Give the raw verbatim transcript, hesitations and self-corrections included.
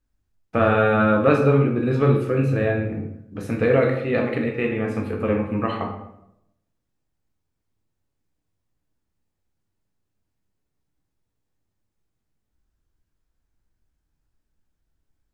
فبس ده بالنسبة لفرنسا يعني. بس انت ايه رأيك في اماكن ايه تاني مثلا في ايطاليا ممكن نروحها؟